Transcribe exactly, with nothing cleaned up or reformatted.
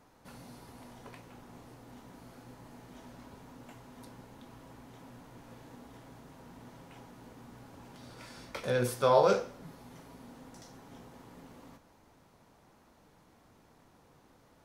And install it.